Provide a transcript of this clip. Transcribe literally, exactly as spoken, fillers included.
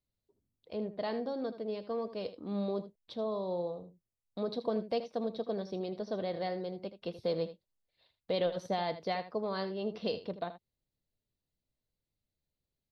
entrando no tenía como que mucho, mucho contexto, mucho conocimiento sobre realmente qué se ve. Pero, o sea, ya como alguien que, que